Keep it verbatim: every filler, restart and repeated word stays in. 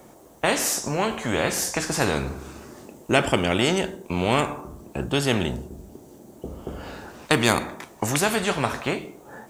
S moins Q S, qu'est-ce que ça donne? La première ligne moins la deuxième ligne. Eh bien, vous avez dû remarquer